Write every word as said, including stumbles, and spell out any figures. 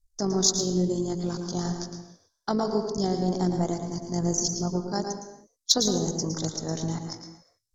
Tomos élőlények lakják, a maguk nyelvén embereknek nevezik magukat, s az életünkre törnek.